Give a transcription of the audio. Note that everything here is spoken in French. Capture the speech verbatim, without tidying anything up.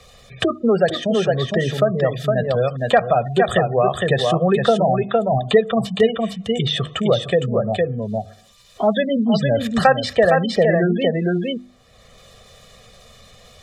toutes nos actions sur nos téléphones et ordinateurs, capables de prévoir quelles seront les commandes, quelle quantité, quantité et surtout à quel moment. En deux mille dix-neuf, Travis Kalanick avait levé